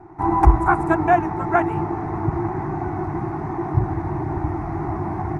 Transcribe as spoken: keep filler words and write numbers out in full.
Tusken men at the ready!